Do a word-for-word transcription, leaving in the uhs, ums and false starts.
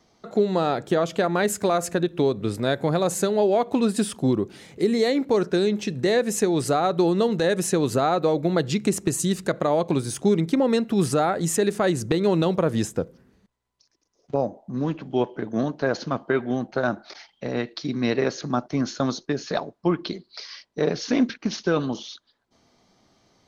Com uma, que eu acho que é a mais clássica de todos, né? Com relação ao óculos escuro. Ele é importante, deve ser usado ou não deve ser usado? Alguma dica específica para óculos escuro? Em que momento usar e se ele faz bem ou não para a vista? Bom, muito boa pergunta. Essa é uma pergunta é, que merece uma atenção especial. Por quê? É, sempre que estamos